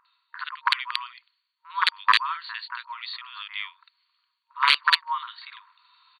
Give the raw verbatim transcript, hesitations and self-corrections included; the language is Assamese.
কথাটো কৰিবলৈ মই বহুবাৰ চেষ্টা কৰিছিলোঁ যদিও ভাল ফল পোৱা নাছিলোঁ।